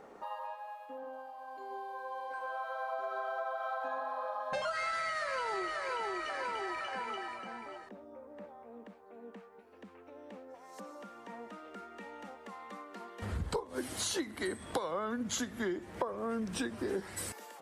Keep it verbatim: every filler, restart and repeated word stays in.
Punchiki, punchiki, punchiki.